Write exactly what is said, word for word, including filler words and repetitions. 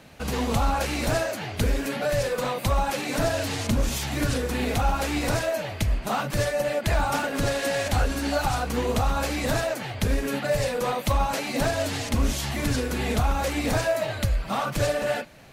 तुम्हारी है फिर बेवफाई है, मुश्किल रिहाई है हाँ तेरे प्यार में। अल्लाह दुहाई है फिर बेवफाई है, मुश्किल रिहाई है हाँ तेरे